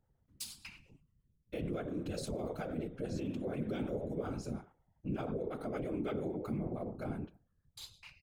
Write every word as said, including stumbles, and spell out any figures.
Edward Muteesa owa kabiri Pulezidenti wa Uganda ow'okubanza nabwo akaba ali omugabe w'obukama bwa Buganda.